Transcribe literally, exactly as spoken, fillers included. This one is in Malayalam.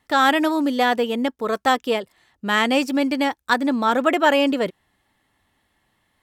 കാരണവുമില്ലാതെ എന്നെ പുറത്താക്കിയാൽ മാനേജ്മെൻറിന് അതിന് മറുപടി പറയേണ്ടി വരും.